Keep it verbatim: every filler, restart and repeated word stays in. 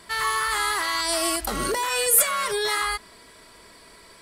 Amazing life.